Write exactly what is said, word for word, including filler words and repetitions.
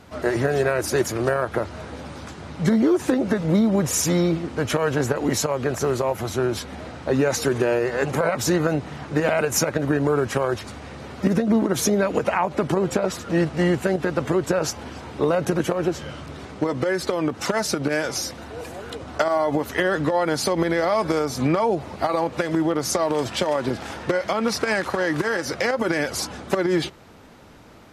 here in the United States of America. Do you think that we would see the charges that we saw against those officers uh, yesterday, and perhaps even the added second-degree murder charge? Do you think we would have seen that without the protest? Do you, do you think that the protest led to the charges? Well, based on the precedents uh, with Eric Garner and so many others, no, I don't think we would have saw those charges. But understand, Craig, there is evidence for these